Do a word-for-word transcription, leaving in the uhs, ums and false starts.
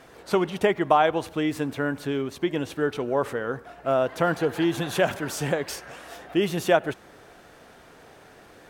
So would you take your Bibles, please, and turn to, speaking of spiritual warfare, uh, turn to Ephesians chapter six. Ephesians chapter